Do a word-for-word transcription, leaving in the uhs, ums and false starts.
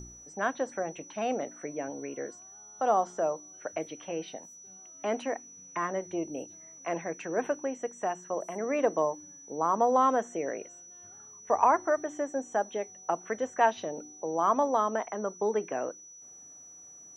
It's not just for entertainment for young readers, but also for education. Enter Anna Dewdney and her terrifically successful and readable Llama Llama series. For our purposes and subject up for discussion, Llama Llama and the Bully Goat